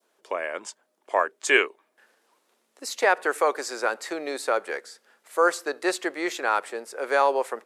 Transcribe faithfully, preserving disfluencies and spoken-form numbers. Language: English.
Plans, Part two. This chapter focuses on two new subjects. First, the distribution options available from